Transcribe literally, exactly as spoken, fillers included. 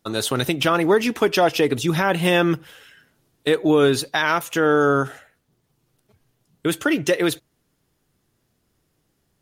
on this one. I think, Johnny, where'd you put Josh Jacobs? You had him. It was after. It was pretty. De- it was.